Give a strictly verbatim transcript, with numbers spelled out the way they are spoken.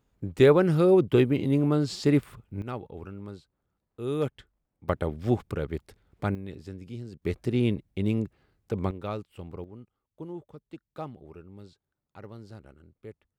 دیون ہٲو دویمہِ اِننگہِ منز صرف نوَ اورن منز أٹھ بٹہ ۄہُ پرٛٲوِتھ پننہِ زِندگی ہٕنٛز بہتریٖن اِننگ تہٕ بنگال ژوٚمرووُن کنۄہ کھۄتہٕ تہِ کم اورن منز ارونزاہ رنن پیٹھ ۔